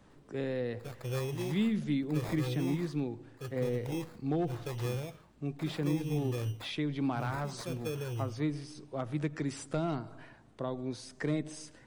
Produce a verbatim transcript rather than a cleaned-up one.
é, vive um cristianismo é, morto, um cristianismo cheio de marasmo. Às vezes a vida cristã, para alguns crentes,